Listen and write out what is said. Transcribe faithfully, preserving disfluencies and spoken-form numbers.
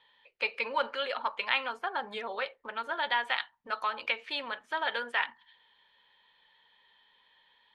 cái cái nguồn tư liệu học tiếng Anh nó rất là nhiều ấy, và nó rất là đa dạng. Nó có những cái phim mà rất là đơn giản.